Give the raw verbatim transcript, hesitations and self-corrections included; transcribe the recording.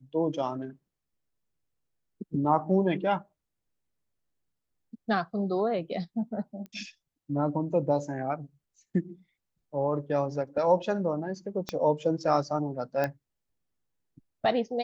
दो जान है। नाखून है क्या? नाखून दो है क्या? नाखून तो दस है यार। और क्या हो सकता है? ऑप्शन दो ना, इसके कुछ ऑप्शन से आसान हो जाता है। पर इसमें